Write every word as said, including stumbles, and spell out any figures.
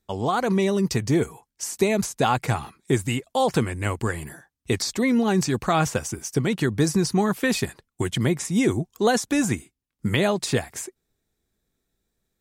A lot of mailing to do. Stamps dot com is the ultimate no-brainer. It streamlines your processes to make your business more efficient, which makes you less busy. Mail checks,